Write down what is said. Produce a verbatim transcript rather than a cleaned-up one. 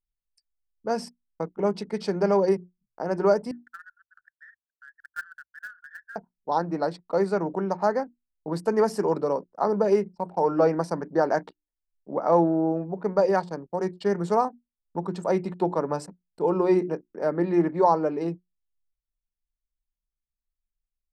بس، فالcloud kitchen ده اللي هو إيه، أنا دلوقتي وعندي العيش الكايزر وكل حاجة، ومستني بس الأوردرات، أعمل بقى إيه، صفحة online مثلًا بتبيع الأكل، و أو ممكن بقى إيه عشان الحوار يتشهر بسرعة، ممكن تشوف أي تيك توكر مثلًا، تقول له إيه ن اعمل لي review على الإيه